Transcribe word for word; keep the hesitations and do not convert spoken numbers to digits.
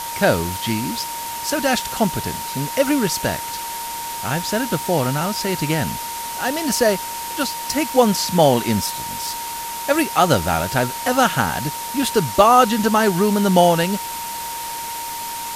cove, Jeeves. So dashed competent in every respect. I've said it before, and I'll say it again. I mean to say, just take one small instance. Every other valet I've ever had used to barge into my room in the morning,